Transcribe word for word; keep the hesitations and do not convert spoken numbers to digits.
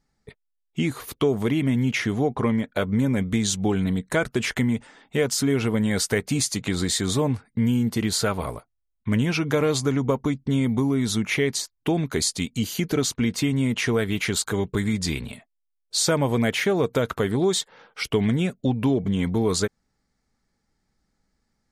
Их в то время ничего, кроме обмена бейсбольными карточками и отслеживания статистики за сезон, не интересовало. Мне же гораздо любопытнее было изучать тонкости и хитросплетения человеческого поведения. С самого начала так повелось, что мне удобнее было за